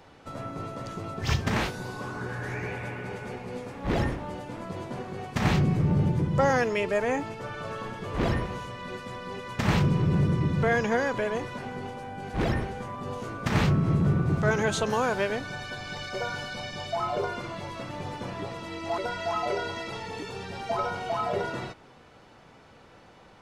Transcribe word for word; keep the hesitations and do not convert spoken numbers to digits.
Burn me, baby. Burn her, baby. Burn her some more, baby.